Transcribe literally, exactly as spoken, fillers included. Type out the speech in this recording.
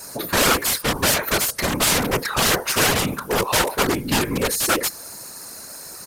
Fix for breakfast combined with hard training will hopefully give me a six.